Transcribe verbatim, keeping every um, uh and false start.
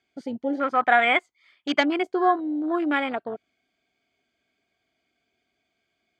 sus impulsos otra vez. Y también estuvo muy mal en la cobertura.